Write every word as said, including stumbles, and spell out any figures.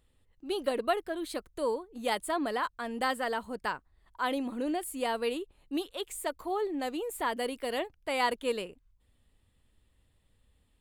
मी गडबड करू शकतो याचा मला अंदाज आला होता आणि म्हणूनच यावेळी मी एक सखोल नवीन सादरीकरण तयार केले.